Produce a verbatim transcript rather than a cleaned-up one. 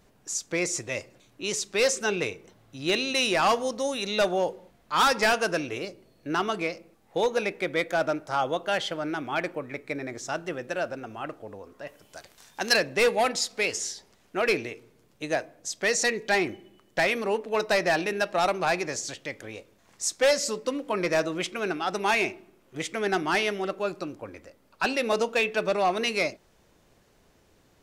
Space ಇದೆ. ಈ ಸ್ಪೇಸ್ನಲ್ಲಿ ಎಲ್ಲಿ ಯಾವುದೂ ಇಲ್ಲವೋ ಆ ಜಾಗದಲ್ಲಿ ನಮಗೆ ಹೋಗಲಿಕ್ಕೆ ಬೇಕಾದಂತಹ ಅವಕಾಶವನ್ನು ಮಾಡಿಕೊಡಲಿಕ್ಕೆ ನಿನಗೆ ಸಾಧ್ಯವಿದ್ದರೆ ಅದನ್ನು ಮಾಡಿಕೊಡು ಅಂತ ಹೇಳ್ತಾರೆ. ಅಂದರೆ ದೇ ವಾಂಟ್ ಸ್ಪೇಸ್. ನೋಡಿ ಇಲ್ಲಿ ಈಗ ಸ್ಪೇಸ್ ಆ್ಯಂಡ್ ಟೈಮ್, ಟೈಮ್ ರೂಪುಗೊಳ್ತಾ ಇದೆ, ಅಲ್ಲಿಂದ ಪ್ರಾರಂಭ ಆಗಿದೆ ಸೃಷ್ಟಿ ಕ್ರಿಯೆ. ಸ್ಪೇಸು ತುಂಬಿಕೊಂಡಿದೆ, ಅದು ವಿಷ್ಣುವಿನ, ಅದು ಮಾಯೆ, ವಿಷ್ಣುವಿನ ಮಾಯೆಯ ಮೂಲಕವಾಗಿ ತುಂಬಿಕೊಂಡಿದೆ. ಅಲ್ಲಿ ಮಧುಕೈಟಭರು ಅವನಿಗೆ